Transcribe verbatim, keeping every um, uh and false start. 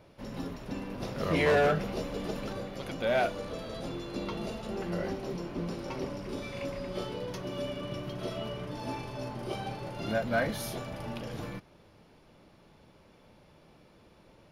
Here. Look at that. Okay. Isn't that nice?